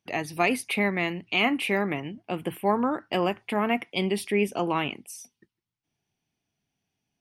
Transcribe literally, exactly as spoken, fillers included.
as vice chairman and chairman of the former Electronic Industries Alliance.